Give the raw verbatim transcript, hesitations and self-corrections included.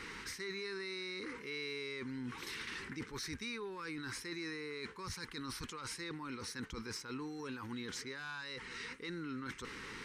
serie de eh, dispositivos, hay una serie de cosas que nosotros hacemos en los centros de salud, en las universidades, en nuestros